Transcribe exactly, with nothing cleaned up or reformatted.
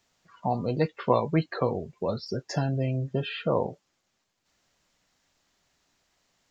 Um, Elektra Records was attending the show.